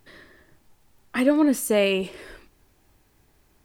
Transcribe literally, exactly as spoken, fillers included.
I don't want to say